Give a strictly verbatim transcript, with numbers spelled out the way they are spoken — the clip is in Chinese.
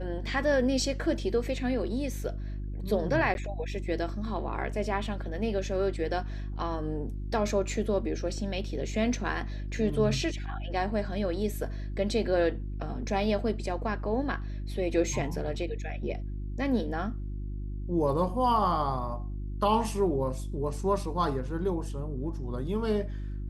嗯，它的那些课题都非常有意思。总的来说，我是觉得很好玩，再加上可能那个时候又觉得，嗯，到时候去做，比如说新媒体的宣传，去做市场，应该会很有意思，跟这个呃专业会比较挂钩嘛，所以就选择了这个专业。那你呢？我的话，当时我我说实话也是六神无主的，因为